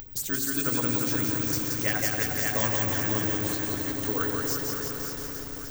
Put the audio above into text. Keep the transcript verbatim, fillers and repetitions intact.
Stirred among the trees, gasping, staunching wounds, victorious.